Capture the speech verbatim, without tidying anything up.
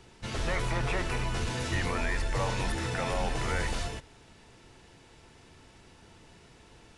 Sekcja четири. Има неизправност в канал две.